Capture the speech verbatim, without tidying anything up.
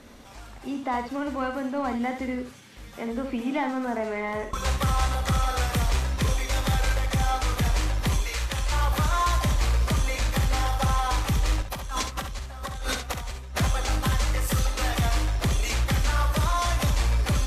ഈ താജ്മഹൽ പോയപ്പോൾ എന്തോ വല്ലാത്തൊരു എന്തോ ഫീലാണെന്ന് പറയാം.